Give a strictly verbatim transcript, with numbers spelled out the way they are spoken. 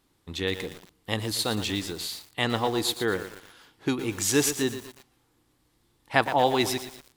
and Jacob, and his son Jesus, and the Holy Spirit, who existed, have always